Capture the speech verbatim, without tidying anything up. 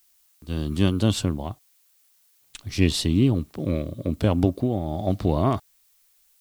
d'un, d'un seul bras. J'ai essayé, on, on, on perd beaucoup en, en poids. Hein.